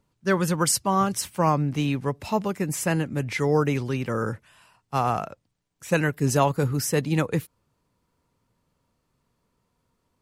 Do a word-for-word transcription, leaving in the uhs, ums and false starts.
there was a response from the Republican Senate Majority Leader, uh, Senator Gazelka, who said, you know, if